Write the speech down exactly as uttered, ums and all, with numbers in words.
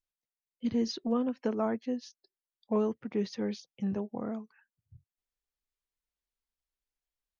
It is one of the largest oil producers in the world.